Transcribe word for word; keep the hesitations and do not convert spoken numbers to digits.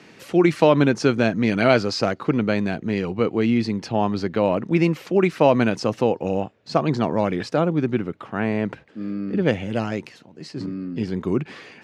forty-five minutes of that meal. Now, as I say, it couldn't have been that meal, but we're using time as a guide. Within forty-five minutes, I thought, oh, something's not right here. I started with a bit of a cramp, mm. bit of a headache. Oh, this isn't, mm. isn't good.